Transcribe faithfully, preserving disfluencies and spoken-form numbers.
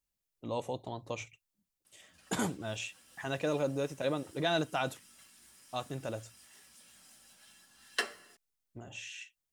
اللي هو فوق ال تمنتاشر. ماشي، احنا كده لغايه دلوقتي تقريبا رجعنا للتعادل. اه اتنين تلاتة. ماشي.